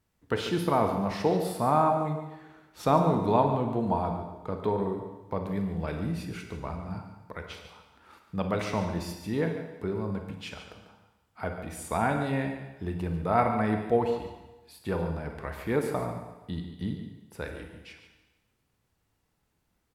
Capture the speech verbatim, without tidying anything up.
почти сразу нашел самый, самую главную бумагу, которую подвинул Алисе, чтобы она прочла. На большом листе было напечатано: «Описание легендарной эпохи, сделанное профессором И И Царевичем».